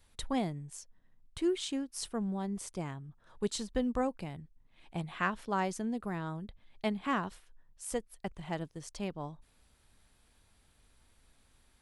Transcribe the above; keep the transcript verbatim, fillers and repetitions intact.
Twins, two shoots from one stem, which has been broken, and half lies in the ground, and half sits at the head of this table.